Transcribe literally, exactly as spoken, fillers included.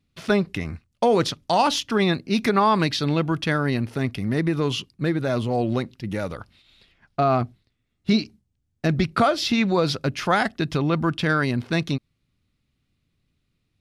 thinking. Oh, it's Austrian economics and libertarian thinking. Maybe those, maybe that was all linked together. Uh, he, and because he was attracted to libertarian thinking,